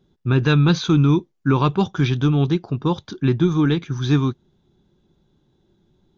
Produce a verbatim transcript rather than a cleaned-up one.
Madame Massonneau, le rapport que j'ai demandé comporte les deux volets que vous évoquez.